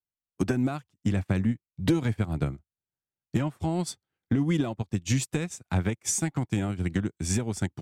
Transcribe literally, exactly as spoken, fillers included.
Au Danemark, il a fallu deux référendums. Et en France, le oui l'a emporté de justesse avec cinquante et un virgule zéro cinq pour cent.